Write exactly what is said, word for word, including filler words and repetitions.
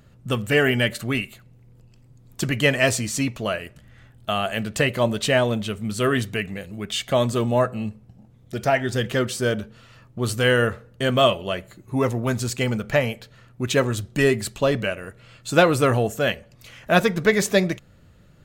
the very next week to begin S E C play uh, and to take on the challenge of Missouri's big men, which Cuonzo Martin, the Tigers head coach, said was their M O, like whoever wins this game in the paint, whichever's bigs play better. So that was their whole thing. And I think the biggest thing to